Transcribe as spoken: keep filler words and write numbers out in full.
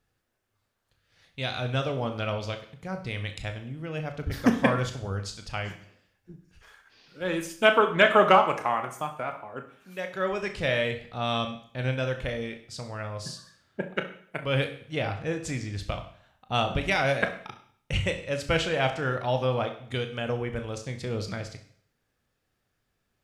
Yeah, another one that I was like, God damn it, Kevin, you really have to pick the hardest words to type. Hey, it's Necro Necrogoblicon. It's not that hard. Necro with a K, um, and another K somewhere else. But yeah, it's easy to spell. Uh, but yeah, especially after all the like good metal we've been listening to, it was nice to